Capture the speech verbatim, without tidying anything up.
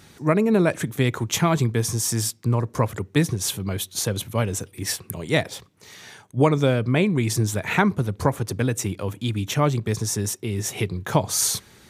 Running an electric vehicle charging business is not a profitable business for most service providers, at least not yet. One of the main reasons that hamper the profitability of E V charging businesses is hidden costs.